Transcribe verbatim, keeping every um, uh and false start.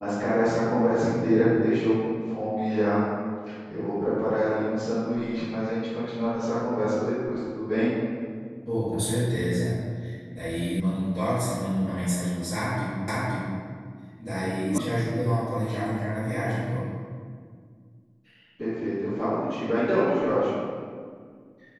Mas, cara, essa conversa inteira me deixou com fome já. Eu vou preparar ali um sanduíche, mas a gente continua nessa conversa depois, tudo bem? Pô, com certeza. Daí manda um toque, você manda uma mensagem no Zap, Zap. Daí te ajuda a dar uma planejada melhor na viagem, pô. Perfeito, eu falo contigo ainda hoje, eu acho.